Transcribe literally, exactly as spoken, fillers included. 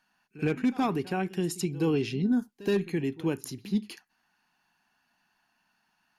La plupart des caractéristiques d'origine, telles que les toits typiques,